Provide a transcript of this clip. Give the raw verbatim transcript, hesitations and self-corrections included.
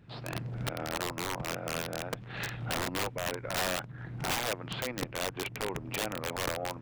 Uh, I don't know. Uh, I, I don't know about it. Uh, I haven't seen it. I just told him generally what I want